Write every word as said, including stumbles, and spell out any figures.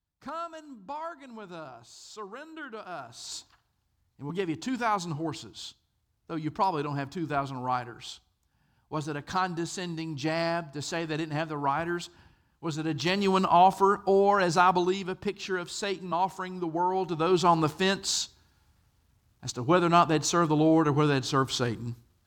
Come and bargain with us. Surrender to us. And we'll give you two thousand horses, though you probably don't have two thousand riders. Was it a condescending jab to say they didn't have the riders? Was it a genuine offer? Or, as I believe, a picture of Satan offering the world to those on the fence as to whether or not they'd serve the Lord or whether they'd serve Satan?